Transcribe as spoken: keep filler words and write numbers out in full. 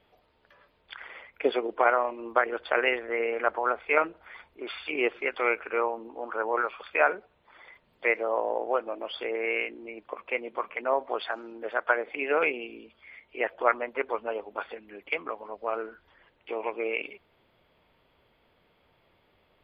que se ocuparon varios chalés de la población, y sí es cierto que creó un, un revuelo social, pero bueno, no sé ni por qué ni por qué no, pues han desaparecido y, y actualmente pues no hay ocupación del templo, con lo cual yo creo que